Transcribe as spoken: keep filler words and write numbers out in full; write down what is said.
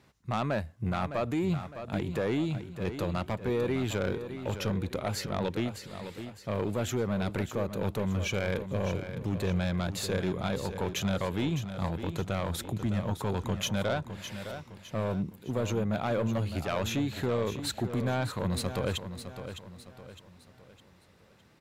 Máme nápady a idei, je to na papieri, že o čom by to asi malo byť. Uvažujeme napríklad o tom, že budeme mať sériu aj o Kočnerovi, alebo teda o skupine okolo Kočnera. Uvažujeme aj o mnohých ďalších skupinách, ono sa to ešte...